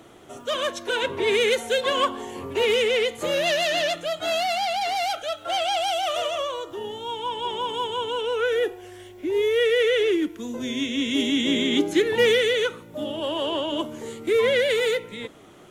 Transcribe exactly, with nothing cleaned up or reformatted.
Стачка пісню летит над водой, и плыть легко, и